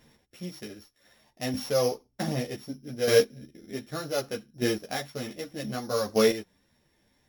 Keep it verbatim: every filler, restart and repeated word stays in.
pieces. And so it's the, it turns out that there's actually an infinite number of ways